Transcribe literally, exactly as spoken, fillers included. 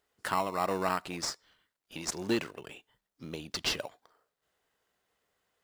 Colorado Rockies. It is literally made to chill.